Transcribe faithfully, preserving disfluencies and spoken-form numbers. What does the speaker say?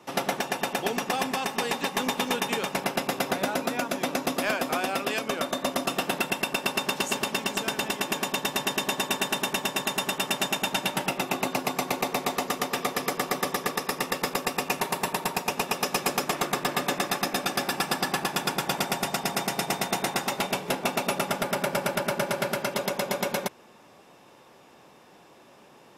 Komutan basmayınca tım tım ötüyor. Ayarlayamıyor. Evet, ayarlayamıyor. İkisinin üzerine gidiyor.